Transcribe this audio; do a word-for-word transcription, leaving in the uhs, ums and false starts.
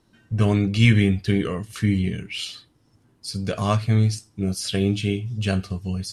Don't give in to your fears, said the alchemist in a strangely gentle voice.